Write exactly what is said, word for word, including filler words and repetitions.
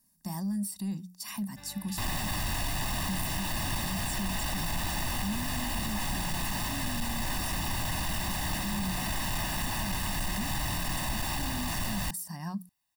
밸런스를 잘 맞추고 싶어요.